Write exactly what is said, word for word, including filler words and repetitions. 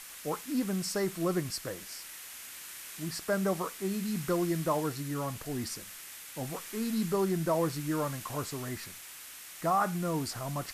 or even safe living space. We spend over eighty billion dollars a year on policing, over eighty billion dollars a year on incarceration. God knows how much